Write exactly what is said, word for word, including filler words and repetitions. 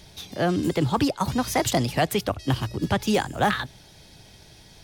Ähm, mit dem Hobby auch noch selbstständig. Hört sich doch nach einer guten Partie an, oder?